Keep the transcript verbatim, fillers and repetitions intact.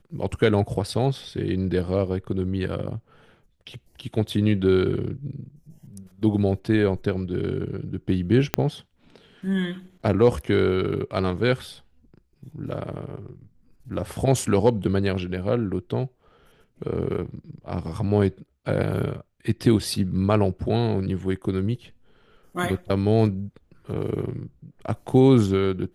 En tout cas, elle est en croissance. C'est une des rares économies à- qui, qui continue de, d'augmenter en termes de, de P I B, je pense. Hmm. Alors que, à l'inverse, la, la France, l'Europe de manière générale, l'OTAN, euh, a rarement été, euh, été aussi mal en point au niveau économique, Ouais. notamment euh, à cause de